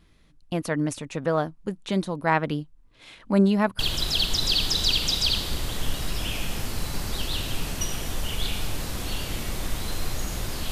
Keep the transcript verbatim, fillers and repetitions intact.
answered Mister Travilla with gentle gravity. When you have...